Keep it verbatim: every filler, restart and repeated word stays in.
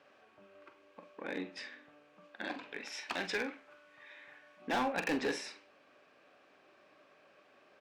Alright, and press enter. Now I can just